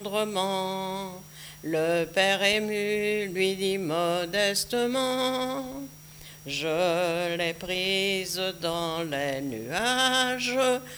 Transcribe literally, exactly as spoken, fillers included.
Le père ému lui dit modestement: je l'ai prise dans les nuages,